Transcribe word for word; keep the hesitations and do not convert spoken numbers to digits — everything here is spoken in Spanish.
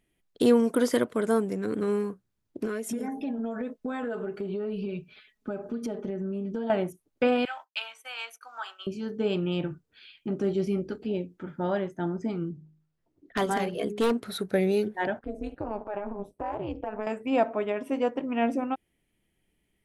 ¿Y un crucero por dónde? No, no, no decía. Mira que no recuerdo porque yo dije, fue pucha, tres mil dólares, pero ese es como a inicios de enero. Entonces yo siento que, por favor, estamos en Alzaría mayo. el tiempo, súper bien. Claro que sí, como para ajustar y tal vez de apoyarse ya terminarse uno.